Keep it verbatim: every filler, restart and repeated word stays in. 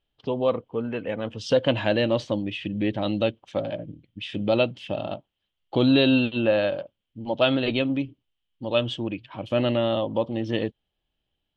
اكتوبر كل ال- يعني انا في السكن حاليا اصلا مش في البيت عندك، فيعني مش في البلد، فكل ال- المطاعم اللي جنبي مطاعم سوري، حرفيا انا بطني زهقت